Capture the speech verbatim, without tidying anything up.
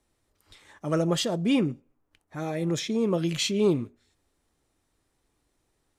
אבל המשאבים האנושיים, הרגשיים,